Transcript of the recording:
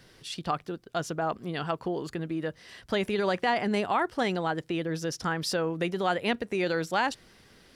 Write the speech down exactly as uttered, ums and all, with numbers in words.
She talked to us about, you know, how cool it was going to be to play a theater like that. And they are playing a lot of theaters this time. So they did a lot of amphitheaters last